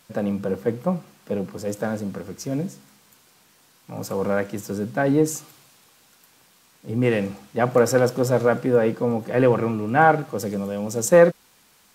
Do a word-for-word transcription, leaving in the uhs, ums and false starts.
tan imperfecto, pero pues ahí están las imperfecciones. Vamos a borrar aquí estos detalles. Y miren, ya por hacer las cosas rápido, ahí como que ahí le borré un lunar, cosa que no debemos hacer.